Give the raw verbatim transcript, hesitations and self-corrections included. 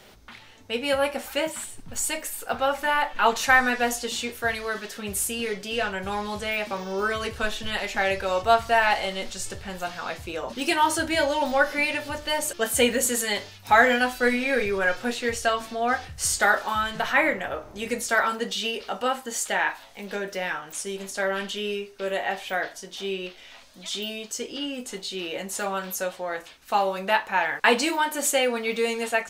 maybe like a fifth, a sixth above that. I'll try my best to shoot for anywhere between C or D on a normal day. If I'm really pushing it, I try to go above that, and it just depends on how I feel. You can also be a little more creative with this. Let's say this isn't hard enough for you, or you want to push yourself more, start on the higher note. You can start on the G above the staff and go down. So you can start on G, go to F sharp to G, G to E to G, and so on and so forth, following that pattern. I do want to say when you're doing this exercise,